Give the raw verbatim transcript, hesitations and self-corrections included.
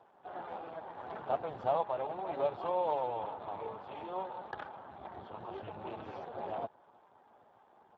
Está pensado para un universo reducido, que son los cien mil.